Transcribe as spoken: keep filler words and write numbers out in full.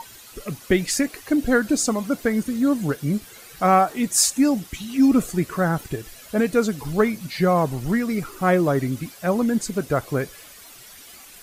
basic compared to some of the things that you have written, uh, it's still beautifully crafted. And it does a great job really highlighting the elements of a ducklet